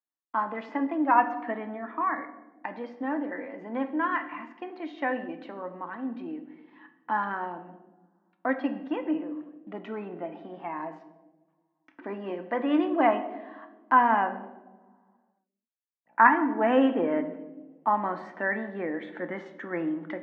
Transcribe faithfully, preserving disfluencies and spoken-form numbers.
Uh, there's something God's put in your heart. I just know there is. And if not, ask Him to show you, to remind you, um, or to give you the dream that He has for you. But anyway, um, I waited almost thirty years for this dream to